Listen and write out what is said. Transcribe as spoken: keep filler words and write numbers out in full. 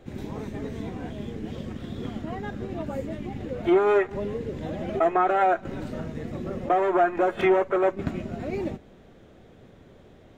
ये हमारा बाबा भांजा सेवा क्लब